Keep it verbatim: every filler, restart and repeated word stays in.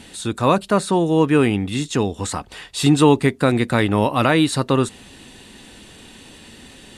川北総合病院理事長補佐、心臓血管外科医の新井悟